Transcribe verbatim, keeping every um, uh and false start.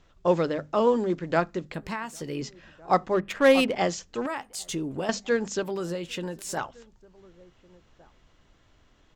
over their own reproductive capacities are portrayed as threats to Western civilization itself.